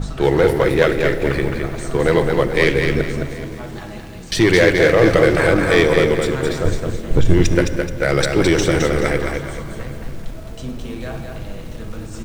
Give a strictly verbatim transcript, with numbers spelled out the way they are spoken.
Tuon leffan jälkeen, kun tuon elokuvan eilen ilmeisesti. Siiri äiti Rantanen, hän ei ole ollut sitten syystä täällä studiossa, hän on lähellä.